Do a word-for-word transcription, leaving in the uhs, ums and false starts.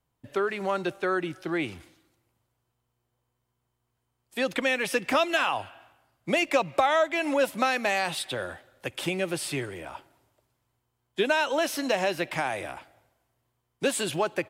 thirty-one to thirty-three. Field commander said, "Come now, make a bargain with my master, the king of Assyria. Do not listen to Hezekiah. This is what the